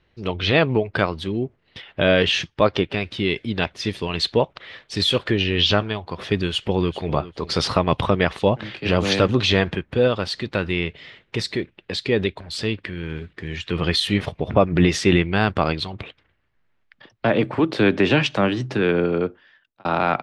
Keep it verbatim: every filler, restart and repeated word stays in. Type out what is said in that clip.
Donc j'ai un bon cardio. Euh, je suis pas quelqu'un qui est inactif dans les sports. C'est sûr que j'ai jamais encore fait de sport de Sport combat. de Donc ça combat. sera ma première fois. Ok, J'avoue, je ouais. t'avoue que j'ai un peu peur. Est-ce que t'as des, qu'est-ce que, est-ce qu'il y a des conseils que que je devrais suivre pour pas me blesser les mains, par exemple? Bah, écoute, euh, déjà, je t'invite euh, à,